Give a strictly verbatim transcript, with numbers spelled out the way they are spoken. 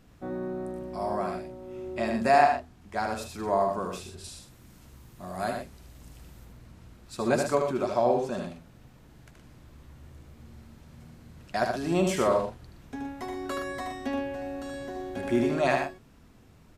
All right. And that got us through our verses. All right? So let's go through the whole thing. After the intro, repeating that,